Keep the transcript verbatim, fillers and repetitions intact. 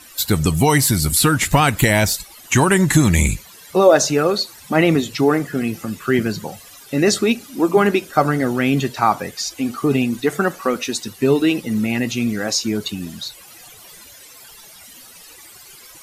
Of the Voices of Search podcast, Jordan Cooney. Hello, S E Os. My name is Jordan Cooney from Previsible. And this week, we're going to be covering a range of topics, including different approaches to building and managing your S E O teams.